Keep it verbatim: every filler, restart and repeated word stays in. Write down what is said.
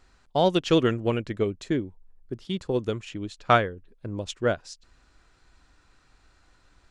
All the children wanted to go too, but he told them she was tired and must rest.